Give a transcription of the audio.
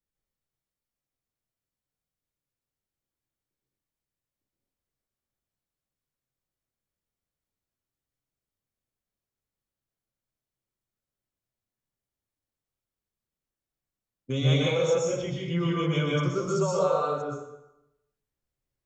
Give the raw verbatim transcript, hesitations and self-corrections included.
Bem aquela sensação de filme mesmo, tudo desolado.